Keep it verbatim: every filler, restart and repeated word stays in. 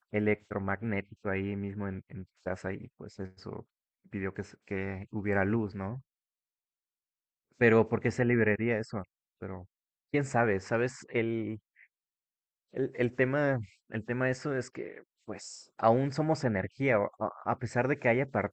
electromagnético ahí mismo en, en tu casa y pues eso pidió que, se- que hubiera luz, ¿no? Pero ¿por qué se liberaría eso? Pero quién sabe, ¿sabes? El, el, el tema, el tema de eso es que pues aún somos energía, o- a, a pesar de que haya par-